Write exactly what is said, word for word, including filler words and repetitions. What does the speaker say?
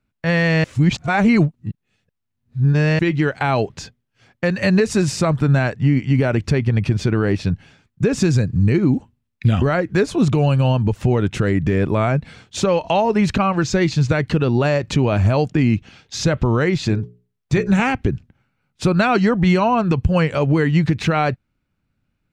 and figure out. And and this is something that you, you got to take into consideration. This isn't new, no. right? This was going on before the trade deadline. So all these conversations that could have led to a healthy separation didn't happen. So now you're beyond the point of where you could try